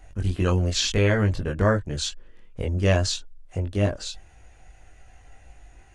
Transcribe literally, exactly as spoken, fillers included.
but he could only stare into the darkness and guess and guess.